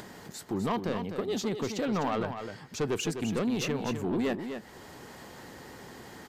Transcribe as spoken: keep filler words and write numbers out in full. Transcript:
wspólnotę, niekoniecznie kościelną, ale przede wszystkim do niej się odwołuje,